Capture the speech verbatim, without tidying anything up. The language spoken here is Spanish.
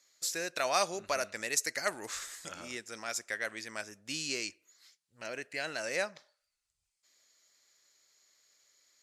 usted de trabajo uh-huh. para tener este carro. Uh-huh. Y entonces más se caga risa y más hace D A. Me breteaban la D E A.